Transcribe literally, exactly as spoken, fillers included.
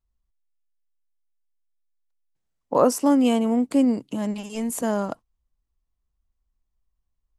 واصلا يعني ممكن يعني ينسى